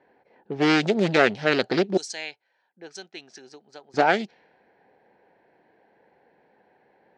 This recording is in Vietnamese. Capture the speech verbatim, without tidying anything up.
Vì những hình ảnh hay là clip đua xe được dân tình sử dụng rộng rãi